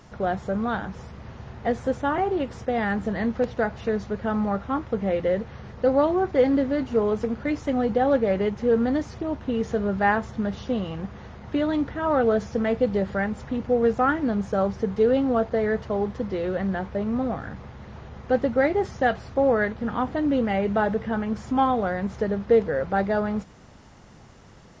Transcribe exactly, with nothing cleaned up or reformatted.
less and less. As society expands and infrastructures become more complicated, the role of the individual is increasingly delegated to a minuscule piece of a vast machine. Feeling powerless to make a difference, people resign themselves to doing what they are told to do and nothing more. But the greatest steps forward can often be made by becoming smaller instead of bigger, by going